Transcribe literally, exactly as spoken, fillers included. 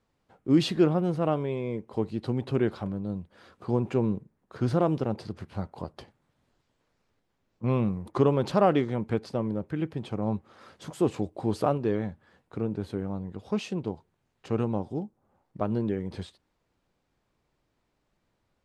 의식을 하는 사람이 거기 도미토리에 가면은 그건 좀 그 사람들한테도 불편할 것 같아. 음, 그러면 차라리 그냥 베트남이나 필리핀처럼 숙소 좋고 싼데 그런 데서 여행하는 게 훨씬 더 저렴하고 맞는 여행이 될 수,